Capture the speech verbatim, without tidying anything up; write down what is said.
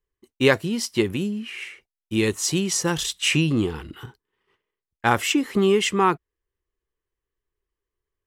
Jak jistě víš, je císař Číňan. A všichni, jež má